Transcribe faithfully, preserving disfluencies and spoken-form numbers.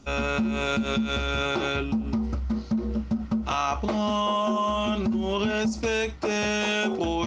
Apprendre, nous respecter,